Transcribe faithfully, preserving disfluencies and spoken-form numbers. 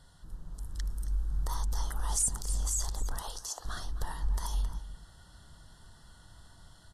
that I recently celebrated my birthday.